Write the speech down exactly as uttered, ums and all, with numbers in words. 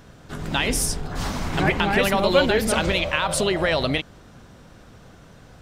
Nice. I'm, I'm nice. killing all the little dudes. I'm getting absolutely railed. I'm getting